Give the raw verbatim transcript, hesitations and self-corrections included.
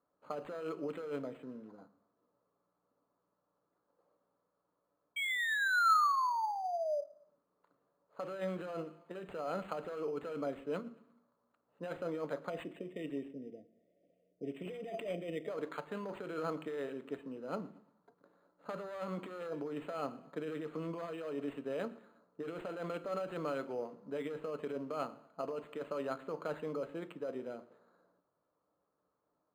사 절, 오 절 말씀입니다. 사도행전 일 장 사 절, 오 절 말씀, 신약성경 백팔십칠 페이지에 있습니다. 우리 규정이 밖에 안 되니까 우리 같은 목소리로 함께 읽겠습니다. 사도와 함께 모이사 그들에게 분부하여 이르시되 예루살렘을 떠나지 말고 내게서 들은 바 아버지께서 약속하신 것을 기다리라.